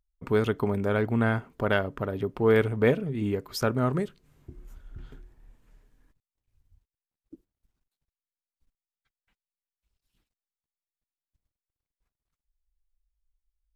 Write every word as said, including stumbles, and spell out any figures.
¿Puedes recomendar alguna para, para yo poder ver y acostarme a dormir?